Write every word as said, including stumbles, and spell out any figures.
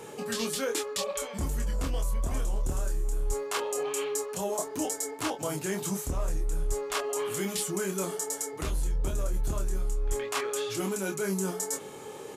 On pilosette, nous fait du boom à son pied. Power, pop, pop, my game to fly. Venezuela, Brésil, Bella Italia. Je mène Albania.